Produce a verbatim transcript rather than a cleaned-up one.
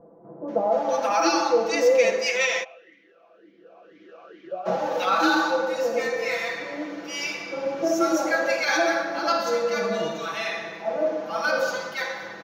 तो धारा उनतीस कहती है धारा उनतीस कहती है कि संस्कृति के अलग अल्पसंख्यक लोग जो है अल्पसंख्यक